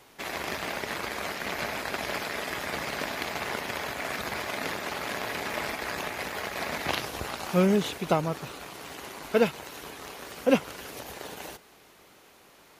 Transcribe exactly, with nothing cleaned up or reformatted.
아이씨, 비 다 맞다. 가자, 가자.